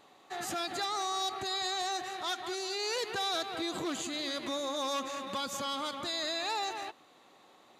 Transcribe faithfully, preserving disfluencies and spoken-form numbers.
सजाते अकीदत की खुशबू बसाते